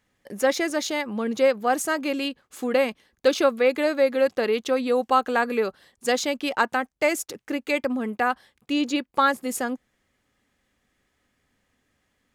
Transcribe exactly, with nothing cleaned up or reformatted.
जशें जशें म्हणजे वर्सां गेलीं फुडें तश्यो वेगळ्यो वेगळ्यो तरेच्यो येवपाक लागल्यो जशें की आतां टेस्ट क्रिकेट म्हणटा ती जी पांच दिसांक